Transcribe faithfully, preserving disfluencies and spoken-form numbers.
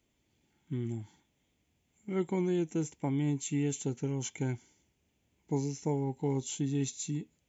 No. Wykonuję test pamięci jeszcze troszkę. Pozostało około trzydzieści